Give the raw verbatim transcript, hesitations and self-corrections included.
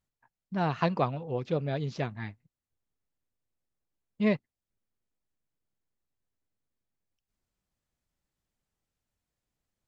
那韩广我就没有印象，哎，因为